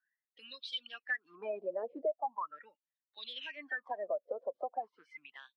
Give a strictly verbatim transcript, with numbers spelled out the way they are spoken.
등록 시 입력한 이메일이나 휴대폰 번호로 본인 확인 절차를 거쳐 접속할 수 있습니다.